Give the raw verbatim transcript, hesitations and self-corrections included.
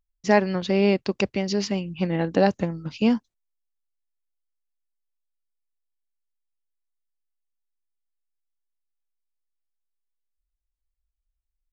César, no sé, ¿tú qué piensas en general de la tecnología?